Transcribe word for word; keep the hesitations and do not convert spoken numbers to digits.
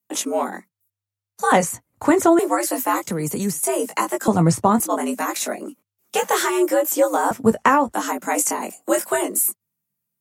much more. Plus, Quince only works with factories that use safe, ethical, and responsible manufacturing. Get the high-end goods you'll love without the high price tag with Quince.